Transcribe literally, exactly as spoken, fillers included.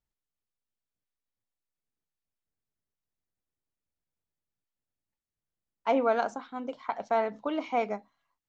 ايوه، لا صح، عندك حق فعلا في كل حاجه.